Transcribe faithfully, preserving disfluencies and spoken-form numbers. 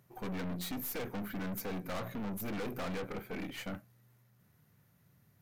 Un po' di amicizia e confidenzialità che Mozilla Italia preferisce.